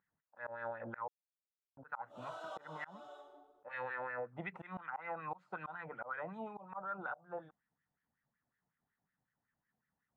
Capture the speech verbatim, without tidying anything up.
اللي هو بتاع في نص الترم يعني. دي بتلم معايا نص المنهج الاولاني، والمره اللي قبل